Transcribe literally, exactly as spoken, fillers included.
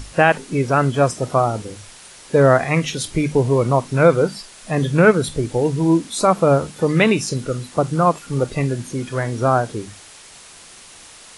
That is unjustifiable. There are anxious people who are not nervous, and nervous people who suffer from many symptoms but not from the tendency to anxiety.